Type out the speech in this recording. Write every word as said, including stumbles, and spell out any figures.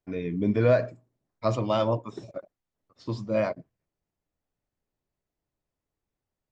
يعني من دلوقتي حصل معايا موقف الخصوص ده يعني.